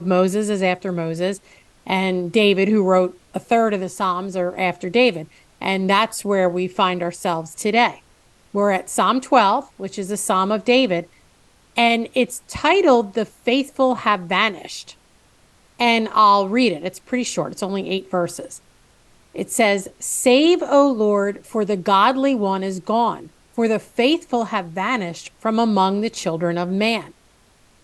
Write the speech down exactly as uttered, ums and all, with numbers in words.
Moses is after Moses, and David, who wrote a third of the Psalms, are after David. And that's where we find ourselves today. We're at Psalm twelve, which is a Psalm of David, and it's titled, "The Faithful Have Vanished." And I'll read it. It's pretty short. It's only eight verses. It says, "Save, O Lord, for the godly one is gone, for the faithful have vanished from among the children of man.